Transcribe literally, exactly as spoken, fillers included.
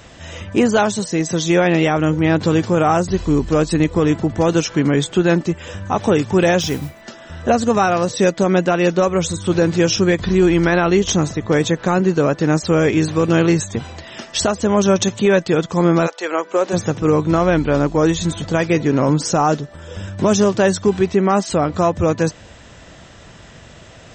I zašto se istraživanja javnog mnijenja toliko razlikuju u procjeni koliku podršku imaju studenti, a koliku režim? Razgovaralo se i o tome da li je dobro što studenti još uvijek kriju imena ličnosti koje će kandidovati na svojoj izbornoj listi. Šta se može očekivati od komemorativnog protesta prvog novembra na godišnjicu tragedije u Novom Sadu? Može li taj skup biti masovan kao protest